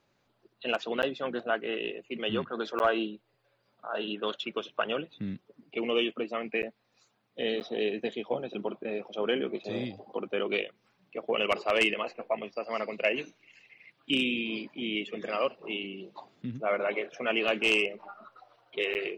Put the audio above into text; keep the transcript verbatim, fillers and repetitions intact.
en la segunda división, que es la que firmé mm. yo, creo que solo hay, hay dos chicos españoles, mm. que uno de ellos precisamente es, es de Gijón, es el portero, José Aurelio, que es sí. el portero que, que juega en el Barça B y demás, que jugamos esta semana contra ellos, y, y su entrenador. Y mm. la verdad que es una liga que, que